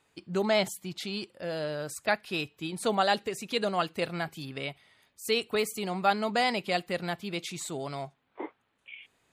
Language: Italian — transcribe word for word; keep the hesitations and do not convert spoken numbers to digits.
domestici, eh, scacchetti, insomma si chiedono alternative. Se questi non vanno bene, che alternative ci sono?